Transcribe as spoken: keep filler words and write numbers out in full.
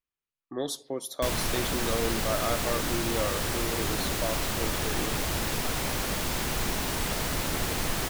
Most sports talk stations owned by iHeartMedia are affiliated with Fox Sports Radio.